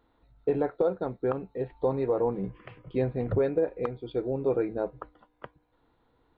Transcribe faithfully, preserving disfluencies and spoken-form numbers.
El actual campeón es Tony Baroni, quien se encuentra en su segundo reinado.